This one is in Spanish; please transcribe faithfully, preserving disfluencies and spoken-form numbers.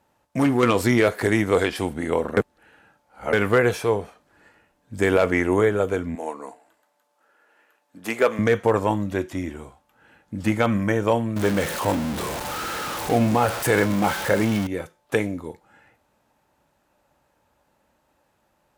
Muy buenos días, querido Jesús Vigorra. El verso de la viruela del mono. Díganme por dónde tiro, díganme dónde me escondo. Un máster en mascarillas tengo